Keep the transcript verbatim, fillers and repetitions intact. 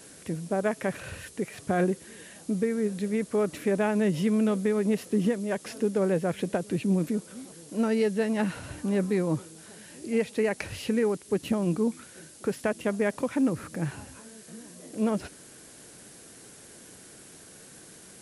W tych barakach, w tych spali były drzwi pootwierane, zimno było, nie stydziemy jak w stodole, zawsze tatuś mówił. No jedzenia nie było. I jeszcze jak szli od pociągu, stacja była kochanówka. No,